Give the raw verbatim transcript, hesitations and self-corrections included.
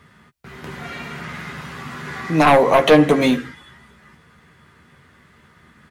Now attend to me.